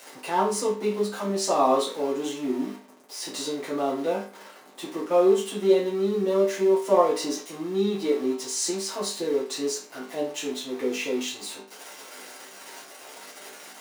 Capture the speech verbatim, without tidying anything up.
the Council of People's Commissars orders you, Citizen Commander, to propose to the enemy military authorities immediately to cease hostilities and enter into negotiations for